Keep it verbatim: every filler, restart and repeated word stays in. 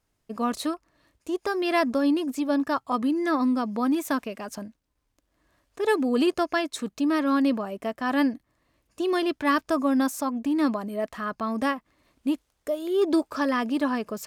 गर्छु ती त मेरा दैनिक जीवनका अभिन्न अङ्ग बनिसकेका छन्। तर भोलि तपाईँ छुट्टीमा रहने भएका कारण ती मैले प्राप्त गर्न सक्दिनँ भनेर थाहा पाउँदा निकै दुःख लागिरहेको छ।